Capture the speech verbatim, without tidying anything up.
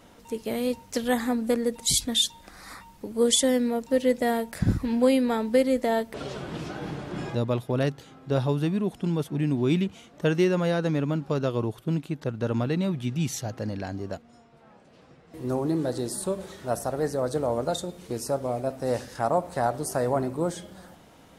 دیگه ترهم دل درش نشد. گوشای ما بریدک، موی ما بریدک. د بلخ ولایت د حوزوي روغتون مسؤلین ویلي تر دې د میاده میرمن په دغه روغتون کې تر درملنې او جدي ساتنې لاندې ده. نه نیم بجه صبح در سرویس عاجل آورده شد. بسیار به حالت خراب که هر دو سایوان گوش